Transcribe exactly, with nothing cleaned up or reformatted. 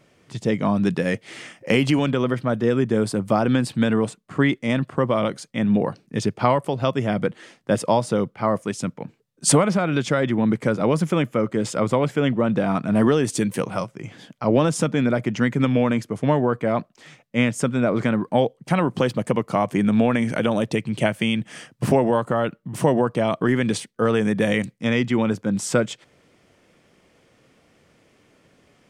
to take on the day. A G one delivers my daily dose of vitamins, minerals, pre and probiotics, and more. It's a powerful, healthy habit that's also powerfully simple. So I decided to try A G one because I wasn't feeling focused, I was always feeling run down, and I really just didn't feel healthy. I wanted something that I could drink in the mornings before my workout, and something that was going to kind of replace my cup of coffee. In the mornings, I don't like taking caffeine before workout, before workout, or even just early in the day, and A G one has been such